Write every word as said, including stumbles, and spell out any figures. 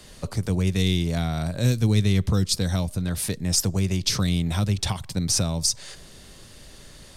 the way they uh, the way they approach their health and their fitness, the way they train, how they talk to themselves.